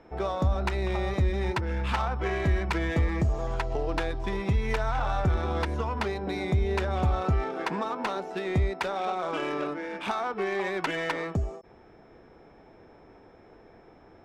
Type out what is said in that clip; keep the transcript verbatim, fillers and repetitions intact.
calling, habibi, Junetia, Sominia, Mamacita, habibi.